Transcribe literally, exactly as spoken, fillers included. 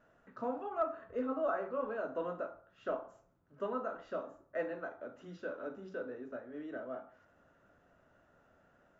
confirm lah. Eh hello, I gonna wear a Donald Duck shorts, Donald Duck shorts, and then like a T-shirt, a T-shirt that is like maybe like what